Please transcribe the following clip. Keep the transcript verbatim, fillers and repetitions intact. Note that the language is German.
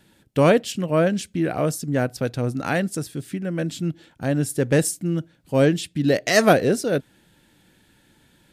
deutschen Rollenspiel aus dem Jahr zweitausendeins, das für viele Menschen eines der besten Rollenspiele ever ist.